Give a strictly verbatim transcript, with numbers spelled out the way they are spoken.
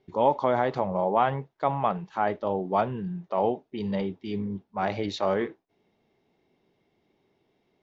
如果佢喺銅鑼灣金文泰道搵唔到便利店買汽水